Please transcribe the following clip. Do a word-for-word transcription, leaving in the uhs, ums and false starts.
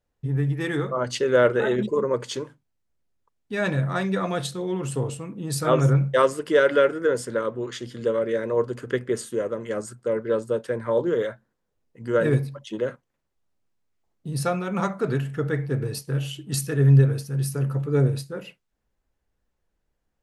de gideriyor. Bahçelerde evi Hangi, korumak için. yani hangi amaçla olursa olsun Yaz, insanların yazlık yerlerde de mesela bu şekilde var. Yani orada köpek besliyor adam. Yazlıklar biraz daha tenha oluyor ya. Güvenlik evet amacıyla. insanların hakkıdır. Köpek de besler, ister evinde besler, ister kapıda besler.